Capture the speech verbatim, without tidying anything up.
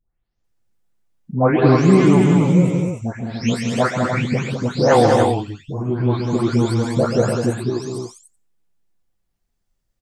Uma vez eu vi, eu vi um, que é o